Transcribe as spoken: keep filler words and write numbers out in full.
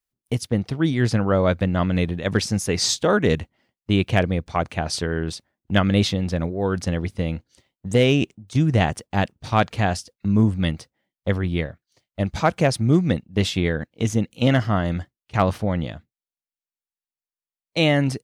it's been three years in a row I've been nominated ever since they started the Academy of Podcasters nominations and awards and everything. They do that at Podcast Movement every year. And Podcast Movement this year is in Anaheim, California. And